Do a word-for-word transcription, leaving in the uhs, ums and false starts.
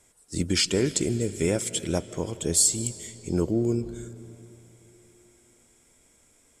Sie bestellte in der Werft La Porte-à-Scie in Rouen